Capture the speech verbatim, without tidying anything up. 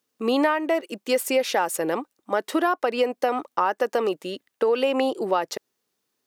मीनाण्डर् इत्यस्य शासनं मथुरापर्यन्तम् आततम् इति टोलेमी उवाच।